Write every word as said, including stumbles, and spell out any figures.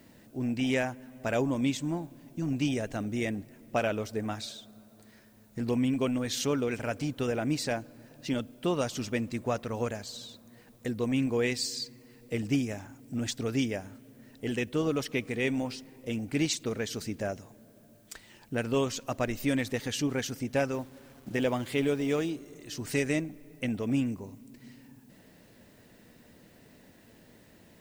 Un día para uno mismo y un día también para los demás. El domingo no es solo el ratito de la misa, sino todas sus veinticuatro horas. El domingo es el día, nuestro día, el de todos los que creemos en Cristo resucitado. Las dos apariciones de Jesús resucitado del Evangelio de hoy suceden en domingo.